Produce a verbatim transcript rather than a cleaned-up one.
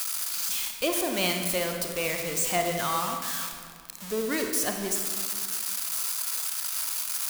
If a man failed to bare his head in awe, the roots of his